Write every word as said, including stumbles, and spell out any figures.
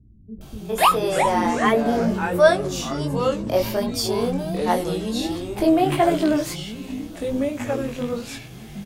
Terceira, Aline. Fantine. É Fantine, Aline. Tem bem cara de Lucy. Tem bem cara de Lucy.